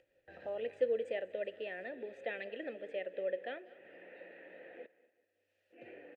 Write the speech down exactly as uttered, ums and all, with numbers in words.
Horlicks കൂടി ചേർത്ത് കൊടുക്കുകയാണ്. ബൂസ്റ്റ് ആണെങ്കിൽ നമുക്ക് ചേർത്ത് കൊടുക്കാം.